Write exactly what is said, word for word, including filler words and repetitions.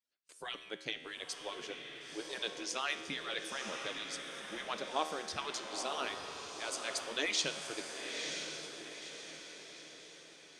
from the Cambrian explosion within a design theoretic framework. That is, we want to offer intelligent design as an explanation for the